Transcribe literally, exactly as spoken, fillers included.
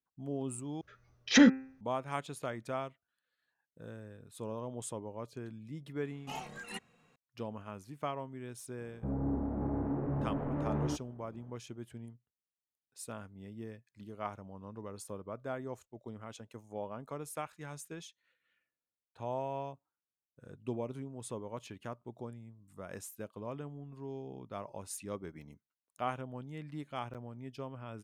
موضوع باید هرچه سریعتر سراغ مسابقات لیگ بریم. جام حذفی فرا میرسه، تمام تلاشمون باید این باشه بتونیم سهمیه لیگ قهرمانان رو برای سال بعد دریافت بکنیم، هرچند که واقعا کار سختی هستش تا دوباره توی این مسابقات شرکت بکنیم و استقلالمون رو در آسیا ببینیم. قهرمانی لیگ، قهرمانی جام حذفی